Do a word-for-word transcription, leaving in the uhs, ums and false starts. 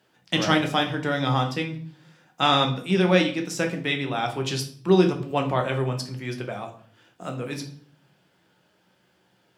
and right. trying to find her during a haunting. Um, either way, you get the second baby laugh, which is really the one part everyone's confused about. Um, it's